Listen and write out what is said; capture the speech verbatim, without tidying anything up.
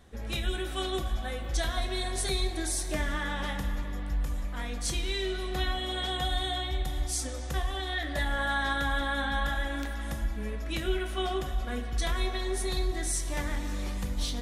Beautiful like diamonds in the sky. I too am so alive. We're beautiful like diamonds in the sky.